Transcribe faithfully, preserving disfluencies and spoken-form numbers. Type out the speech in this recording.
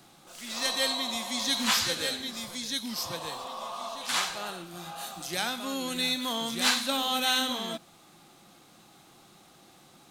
ویژه دل میدی ویژه گوش بده ویژه گوش بده جوونی ما میذارم